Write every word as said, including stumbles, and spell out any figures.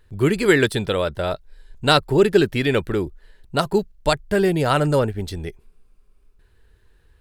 గుడికి వెళ్ళొచ్చిన తర్వాత నా కోరికలు తీరినప్పుడు నాకు పట్టలేని ఆనందం అనిపించింది.